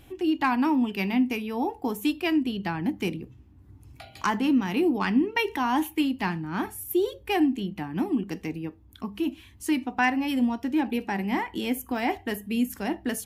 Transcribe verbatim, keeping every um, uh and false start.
தீட்டானா உங்களுக்கு என்னன்னு தெரியும், கொசிகன் தீட்டான்னு தெரியும். அதே மாதிரி ஒன் பை காஸ் தீட்டானா சீக்கன் தீட்டான்னு உங்களுக்கு தெரியும். ஓகே, ஸோ இப்போ பாருங்க, இது மொத்தத்தையும் அப்படியே பாருங்க, ஏ square plus B square plus